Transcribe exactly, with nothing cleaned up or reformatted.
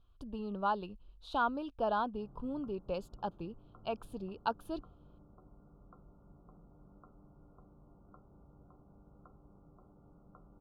ਦੇਣ ਵਾਲੇ ਸ਼ਾਮਿਲ ਘਰਾਂ ਦੇ ਖ਼ੂਨ ਦੇ ਟੈਸਟ ਅਤੇ ਐਕਸ-ਰੇ ਅਕਸਰ